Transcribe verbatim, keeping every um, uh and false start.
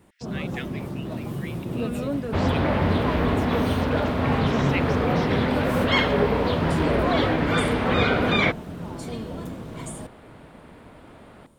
Night jumping, falling, green.